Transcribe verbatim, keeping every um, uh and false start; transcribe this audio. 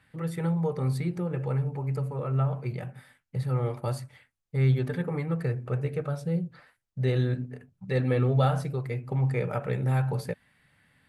presionas un botoncito, le pones un poquito de fuego al lado y ya. Eso es lo más fácil. Eh, yo te recomiendo que después de que pases del, del menú básico, que es como que aprendas a coser,